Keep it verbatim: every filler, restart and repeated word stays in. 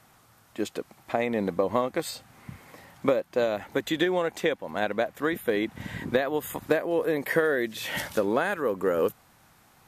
just a pain in the bohunkus. But uh, but you do want to tip them at about three feet. That will that will encourage the lateral growth.